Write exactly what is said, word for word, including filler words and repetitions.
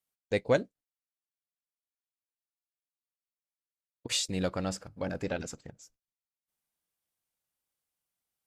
¿De cuál? Uy, ni lo conozco. Bueno, tira las opciones.